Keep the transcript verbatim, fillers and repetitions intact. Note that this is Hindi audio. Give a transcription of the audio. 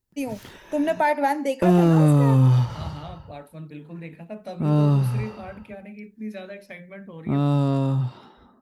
हूँ। तुमने पार्ट वन देखा था ना उसका? हाँ आह, हाँ, पार्ट वन बिल्कुल देखा था, तभी तो दूसरे आह, पार्ट के आने की इतनी ज्यादा एक्साइटमेंट हो रही है मुझे। आह,